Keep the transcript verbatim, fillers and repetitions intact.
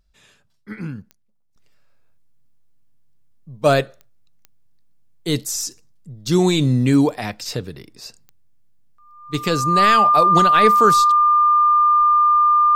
But it's doing new activities. Because now, uh, when I first